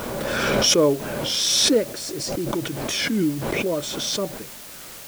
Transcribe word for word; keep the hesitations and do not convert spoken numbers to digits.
So six is equal to two plus something.